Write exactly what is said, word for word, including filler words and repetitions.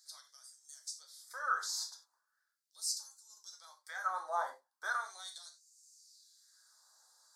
talk about him next. But first, let's talk a little bit about BetOnline. BetOnline.